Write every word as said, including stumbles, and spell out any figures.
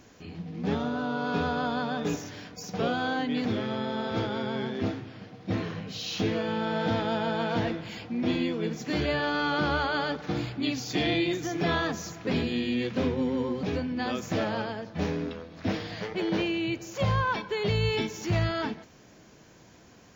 Нас вспоминай, прощай, милый взгляд, не все из нас придут назад. Летят, летят